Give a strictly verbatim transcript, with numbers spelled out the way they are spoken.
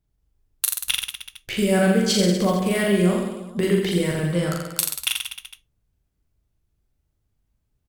Pyerabicel poke aryo bedo pyera dek.